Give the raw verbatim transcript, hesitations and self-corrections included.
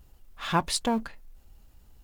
Hapstok